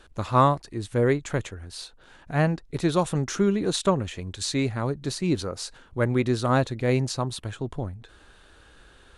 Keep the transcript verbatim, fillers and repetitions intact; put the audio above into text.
The heart is very treacherous, and it is often truly astonishing to see how it deceives us when we desire to gain some special point.